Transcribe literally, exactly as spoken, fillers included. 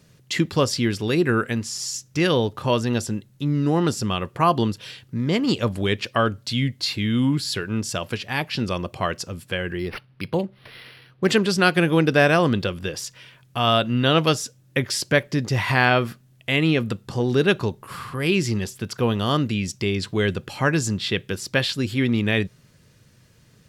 two plus years later and still causing us an enormous amount of problems, many of which are due to certain selfish actions on the parts of various people, which I'm just not going to go into that element of this. Uh, none of us expected to have any of the political craziness that's going on these days, where the partisanship, especially here in the United States,